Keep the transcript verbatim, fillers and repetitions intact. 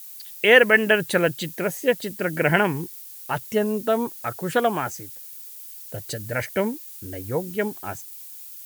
Airbender चलच्चित्रस्य चित्रग्रहणम् अत्यन्तम् अकुशलम् आसीत्, तच्च द्रष्टुं न योग्यम् आसीत्।